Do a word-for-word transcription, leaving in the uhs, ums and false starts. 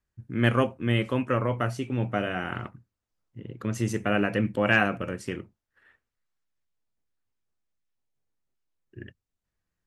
Me, ro- me compro ropa así como para, eh, ¿cómo se dice? Para la temporada, por decirlo.